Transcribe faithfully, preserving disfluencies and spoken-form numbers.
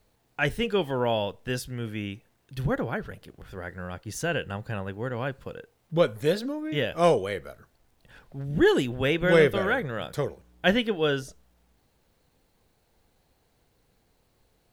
I think overall, this movie... Where do I rank it with Ragnarok? You said it, and I'm kind of like, where do I put it? What, this movie? Yeah. Oh, way better. Really? Way better way than Thor Ragnarok? Totally. I think it was...